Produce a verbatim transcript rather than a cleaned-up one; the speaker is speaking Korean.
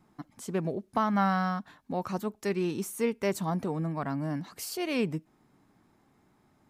집에 뭐 오빠나 뭐 가족들이 있을 때 저한테 오는 거랑은 확실히 느...